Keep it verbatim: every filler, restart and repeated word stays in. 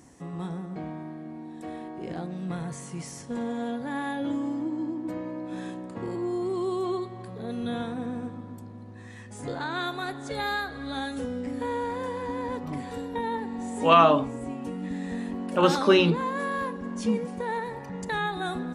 yang masih selalu ku kenang. Selamat jalan kekasih. Wow, that was clean.